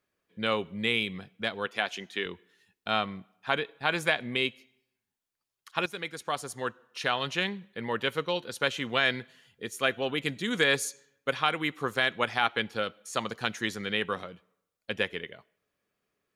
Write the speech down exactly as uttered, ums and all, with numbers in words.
no name that we're attaching to. Um, how do, how does that make how does that make this process more challenging and more difficult, especially when it's like, well, we can do this, but how do we prevent what happened to some of the countries in the neighborhood a decade ago?